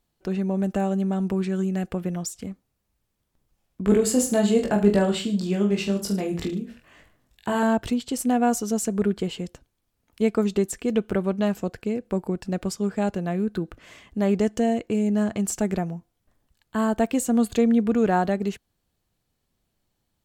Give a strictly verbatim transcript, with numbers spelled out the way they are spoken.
To, že momentálně mám bohužel jiné povinnosti. Budu se snažit, aby další díl vyšel co nejdřív a příště se na vás zase budu těšit. Jako vždycky doprovodné fotky, pokud neposloucháte na YouTube, najdete i na Instagramu. A taky samozřejmě budu ráda, když